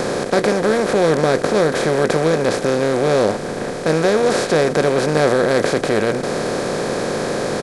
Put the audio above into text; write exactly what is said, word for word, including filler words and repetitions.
I can bring forward my clerks who were to witness the new will, and they will state that it was never executed.